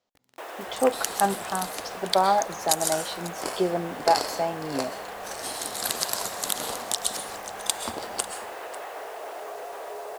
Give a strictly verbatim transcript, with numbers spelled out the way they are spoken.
He took and passed the bar examinations given that same year.